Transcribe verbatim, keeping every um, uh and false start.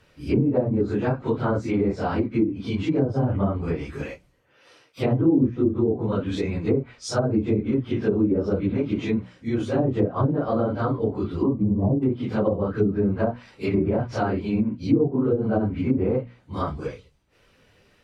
yeniden yazacak potansiyele sahip bir ikinci yazar Manuel'e göre. Kendi oluşturduğu okuma düzeninde sadece bir kitabı yazabilmek için yüzlerce aynı alandan okuduğu binlerce kitaba bakıldığında edebiyat tarihinin iyi okurlarından biri de Manuel.